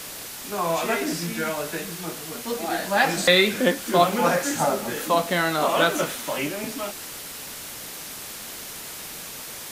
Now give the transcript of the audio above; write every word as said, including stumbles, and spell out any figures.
No, I'm not gonna do Gerald. I think he's not the Look at the glasses. Hey, fuck, fuck Aaron up. That's a fight.